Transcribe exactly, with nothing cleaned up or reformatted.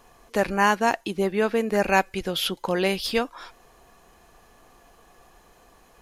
internada y debió vender rápido su colegio